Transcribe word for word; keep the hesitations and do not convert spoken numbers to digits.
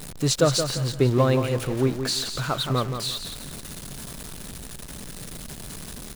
This dust has been lying here for weeks, perhaps months.